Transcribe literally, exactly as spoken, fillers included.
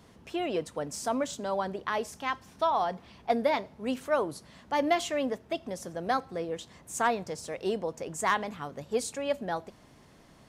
periods when summer snow on the ice cap thawed and then refroze. By measuring the thickness of the melt layers, scientists are able to examine how the history of melting